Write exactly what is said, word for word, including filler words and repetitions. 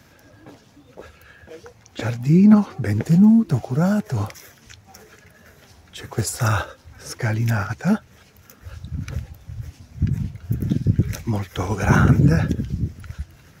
Giardino ben tenuto, curato. C'è questa scalinata molto grande.